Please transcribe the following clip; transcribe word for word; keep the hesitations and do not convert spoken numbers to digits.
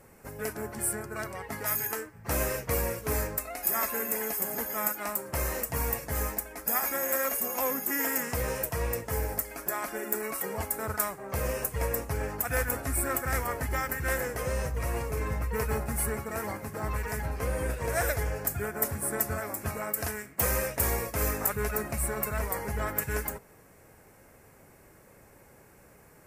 Bebê que cê drive, já beleza, putana. Já beleza, O G. Já beleza, Wonderna. Bebê que cê drive, Bebê que cê drive, Bebê que cê drive, Bebê que cê drive,